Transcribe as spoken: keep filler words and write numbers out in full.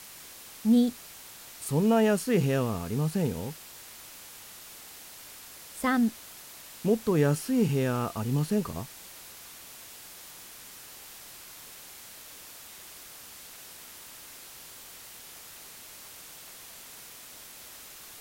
に、そんな安い部屋はありませんよ。さん、もっと安い部屋ありませんか？